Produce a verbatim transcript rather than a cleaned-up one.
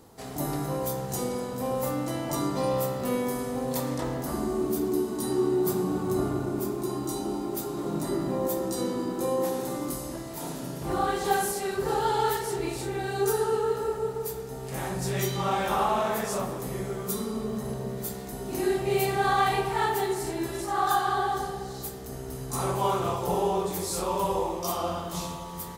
I wanna hold you so much.